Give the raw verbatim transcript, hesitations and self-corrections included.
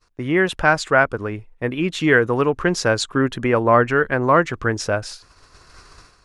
The years passed rapidly, and each year the little princess grew to be a larger and larger princess.